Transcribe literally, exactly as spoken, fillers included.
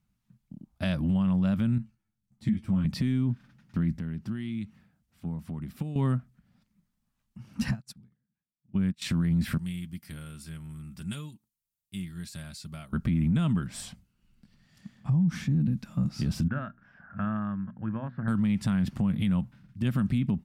at one eleven, two twenty-two, three thirty-three, four forty-four. That's weird. Which rings for me because in the note, Egress asks about repeating numbers. Oh, shit, it does. Yes, it does. Um, we've also heard many times point, you know, different people